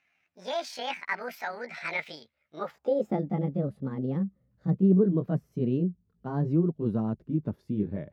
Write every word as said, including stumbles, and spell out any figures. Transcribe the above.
یہ شیخ ابو سعود حنفی مفتی سلطنت عثمانیہ، خطیب المفسرین، قاضی القضات کی تفسیر ہے۔